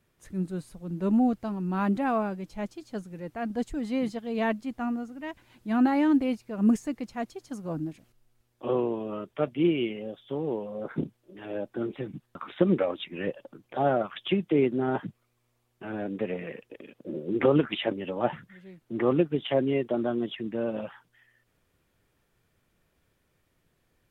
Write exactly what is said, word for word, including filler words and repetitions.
지금도 너무 땅 만자와 그 차치 쳐서 그래. 단 더초 제가 야지 땅서 그래. 양나양 대지가 믹스 그 차치 쳐서 오늘. 어, 다디 소 단신 섬다고 그래. 다 치대나 안들에 돌을 그 참여로 와. 돌을 그 참여 단단한 춘다.